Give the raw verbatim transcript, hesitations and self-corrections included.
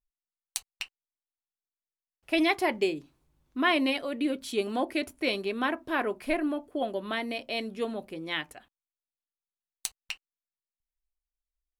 Kenyatta Day. Mae ne odiochieng' moket thenge mar paro ker mokwongo mane en Jomo Kenyatta.